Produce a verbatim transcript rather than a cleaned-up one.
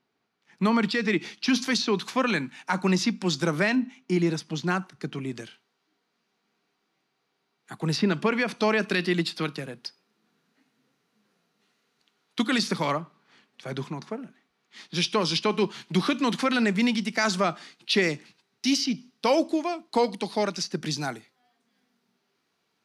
Номер четири. Чувствай се отхвърлен, ако не си поздравен или разпознат като лидер. Ако не си на първия, втория, третия или четвъртия ред. Тук ли сте хора? Това е дух на отхвърляне. Защо? Защото духът на отхвърляне винаги ти казва, че ти си толкова, колкото хората сте признали.